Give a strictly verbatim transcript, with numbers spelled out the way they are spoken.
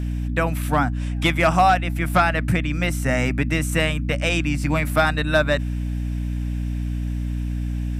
Don't front. Give your heart if you find it pretty miss, eh? But this ain't the eighties, you ain't finding love at